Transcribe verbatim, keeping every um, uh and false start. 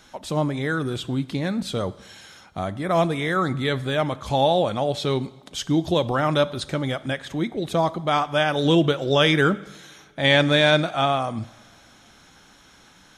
It's on the air this weekend, so uh, get on the air and give them a call. And also, School Club Roundup is coming up next week. We'll talk about that a little bit later. And then um,